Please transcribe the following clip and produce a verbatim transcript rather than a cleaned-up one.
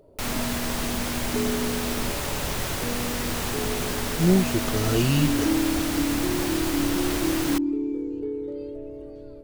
Музыка Аида.